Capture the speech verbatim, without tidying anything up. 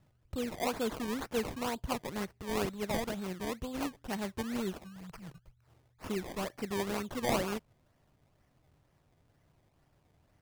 Please also see the small pocket-knife blade without a handle believed to have been used. She is set to be around today.